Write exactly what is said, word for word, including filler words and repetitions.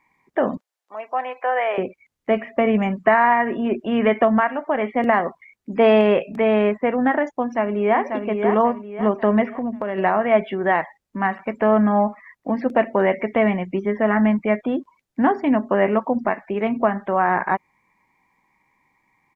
muy bonito de, de experimentar y, y de tomarlo por ese lado, de, de ser una responsabilidad y que tú lo, lo tomes como por el lado de ayudar, más que todo no un superpoder que te beneficie solamente a ti, no, sino poderlo compartir en cuanto a, a